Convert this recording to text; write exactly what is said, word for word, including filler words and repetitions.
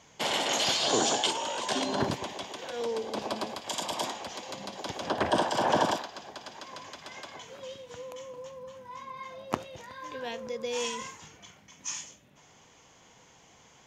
Revive they they.